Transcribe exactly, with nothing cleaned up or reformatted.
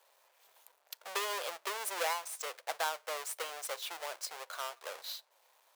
being enthusiastic about those things that you want to accomplish.